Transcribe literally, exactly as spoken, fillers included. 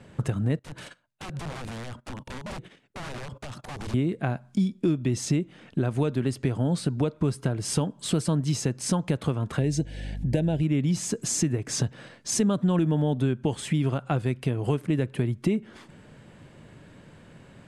internet abreviaire point org ou alors par courrier à I E B C, La Voie de l'Espérance, boîte postale cent, soixante-dix-sept cent quatre-vingt-treize, Damary-Lélis, Cedex. C'est maintenant le moment de poursuivre avec Reflet d'actualité.